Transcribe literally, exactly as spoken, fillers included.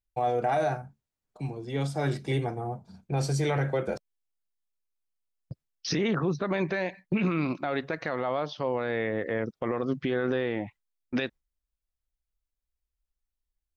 como adorada, como diosa del clima, ¿no? No sé si lo recuerdas. Sí, justamente ahorita que hablabas sobre el color de piel de, de